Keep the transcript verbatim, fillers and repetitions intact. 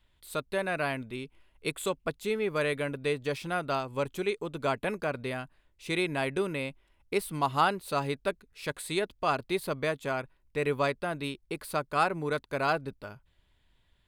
ਸੱਤਯਨਾਰਾਇਣ ਦੀ ਇੱਕ ਸੌ ਪੱਚੀਵੀਂ ਵਰ੍ਹੇਗੰਢ ਦੇ ਜਸ਼ਨਾਂ ਦਾ ਵਰਚੁਅਲੀ ਉਦਘਾਟਨ ਕਰਦਿਆਂ ਸ਼੍ਰੀ ਨਾਇਡੂ ਨੇ ਇਸ ਮਹਾਨ ਸਾਹਿਤਕ ਸ਼ਖ਼ਸੀਅਤ ਭਾਰਤੀ ਸੱਭਿਆਚਾਰ ਤੇ ਰਵਾਇਤਾਂ ਦੀ ਇੱਕ ਸਾਕਾਰ ਮੂਰਤ ਕਰਾਰ ਦਿੱਤਾ।